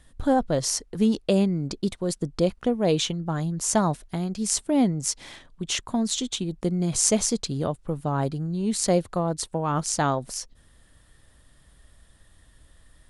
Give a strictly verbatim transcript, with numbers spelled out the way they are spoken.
purpose, the end. It was the declaration by himself and his friends which constitute the necessity of providing new safeguards for ourselves.